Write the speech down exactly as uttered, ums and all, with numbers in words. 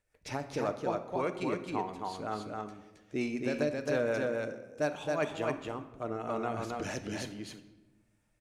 spectacular, quite quirky, quirky at times. Um, um, the, the, that, that, that, uh, that high, that high jump, jump, I know, I know, I know it's bad use of